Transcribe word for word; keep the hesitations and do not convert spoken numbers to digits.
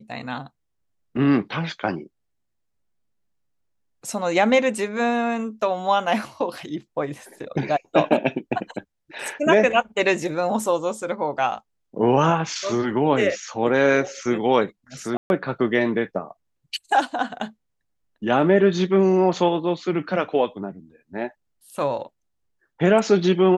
みたいな。うん、確かに。その辞める自分と思わない方がいいっぽいですよ、意外と。少なくなってる自分を想像する方が。うわー、すごい。それ、すごい。すごい格言出た。辞める自分を想像するから怖くなるんだよね。そう。減らす自分を